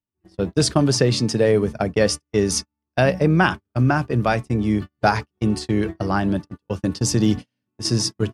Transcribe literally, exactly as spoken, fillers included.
So this conversation today with our guest is a, a map, a map inviting you back into alignment, into authenticity. This is re-